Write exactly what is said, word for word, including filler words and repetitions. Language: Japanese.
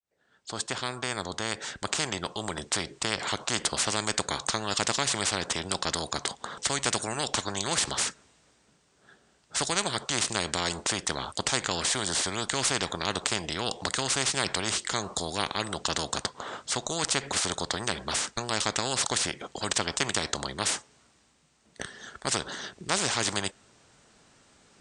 そして判例などで、まあ、権利の有無についてはっきりと定めとか考え方が示されているのかどうかと、そういったところの確認をします。そこでもはっきりしない場合については、対価を収受する強制力のある権利を、まあ、強制しない取引慣行があるのかどうかと、そこをチェックすることになります。考え方を少し掘り下げてみたいと思います。まず、なぜ初めに